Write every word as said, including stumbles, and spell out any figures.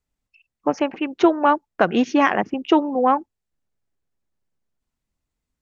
Có xem phim Trung không? Cẩm Y Chi Hạ là phim Trung đúng không?